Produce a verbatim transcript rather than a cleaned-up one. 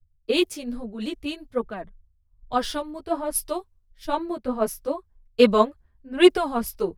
এই চিহ্নগুলি তিন প্রকার, অসম্যুত হস্ত, সম্যুত হস্ত এবং নৃত হস্ত।